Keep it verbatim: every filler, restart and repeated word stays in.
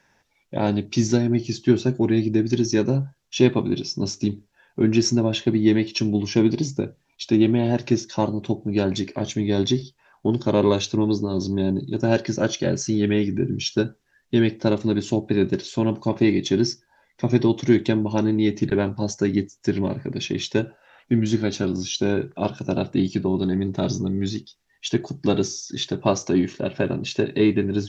Yani pizza yemek istiyorsak oraya gidebiliriz ya da şey yapabiliriz. Nasıl diyeyim? Öncesinde başka bir yemek için buluşabiliriz de. İşte yemeğe herkes karnı tok mu gelecek, aç mı gelecek? Onu kararlaştırmamız lazım yani. Ya da herkes aç gelsin yemeğe gidelim işte. Yemek tarafında bir sohbet ederiz. Sonra bu kafeye geçeriz. Kafede oturuyorken bahane niyetiyle ben pastayı getirtirim arkadaşa işte. Bir müzik açarız işte. Arka tarafta iyi ki doğdun emin tarzında müzik. İşte kutlarız. İşte pastayı üfler falan. İşte eğleniriz.